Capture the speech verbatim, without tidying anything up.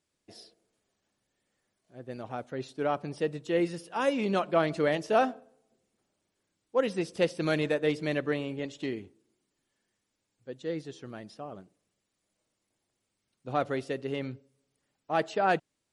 And then the high priest stood up and said to Jesus, "Are you not going to answer? What is this testimony that these men are bringing against you?" But Jesus remained silent. The high priest said to him, "I charge